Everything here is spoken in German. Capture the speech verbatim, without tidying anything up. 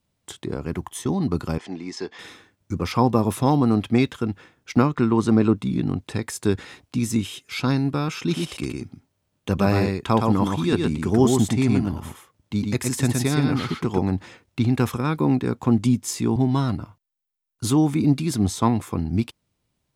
der Reduktion begreifen ließe, überschaubare Formen und Metren, schnörkellose Melodien und Texte, die sich scheinbar schlicht geben. Dabei tauchen auch hier die großen Themen auf, die existenziellen Erschütterungen, die Hinterfragung der Conditio Humana. So wie in diesem Song von Mickey